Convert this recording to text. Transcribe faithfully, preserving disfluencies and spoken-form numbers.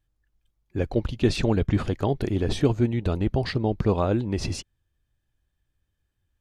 La complication la plus fréquente est la survenue d'un épanchement pleural nécessitant